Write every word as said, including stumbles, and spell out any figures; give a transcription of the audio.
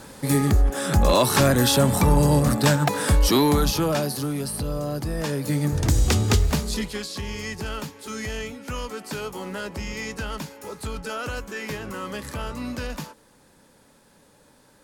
آخرشم خوردم جوشو از روی سادگیم. چی کشیدم توی این رابطه و ندیدم با تو درد یه نم خنده